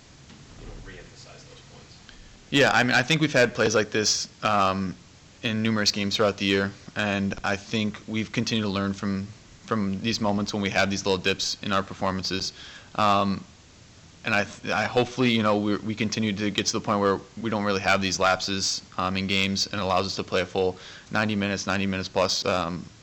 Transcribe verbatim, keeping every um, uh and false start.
you know, re-emphasize those points. Yeah, I mean, I think we've had plays like this um, in numerous games throughout the year, and I think we've continued to learn from from these moments when we have these little dips in our performances. Um, and I, I hopefully, you know, we we continue to get to the point where we don't really have these lapses um, in games, and allows us to play a full ninety minutes, ninety minutes plus um,